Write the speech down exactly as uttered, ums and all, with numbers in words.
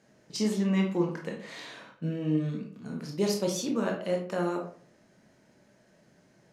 Численные пункты. М, Сбер, спасибо. Это